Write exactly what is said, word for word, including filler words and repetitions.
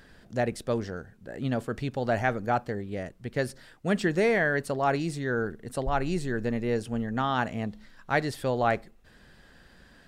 that exposure, you know, for people that haven't got there yet. Because once you're there, it's a lot easier. It's a lot easier than it is when you're not. And I just feel like